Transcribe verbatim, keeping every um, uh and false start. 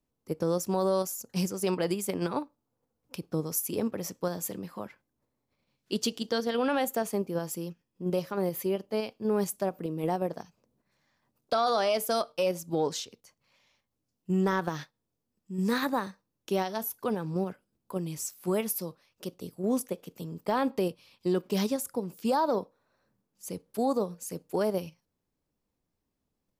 De todos modos, eso siempre dicen, ¿no? Que todo siempre se puede hacer mejor. Y chiquitos, si alguna vez te has sentido así, déjame decirte nuestra primera verdad. Todo eso es bullshit. Nada, nada que hagas con amor, con esfuerzo, que te guste, que te encante, en lo que hayas confiado, se pudo, se puede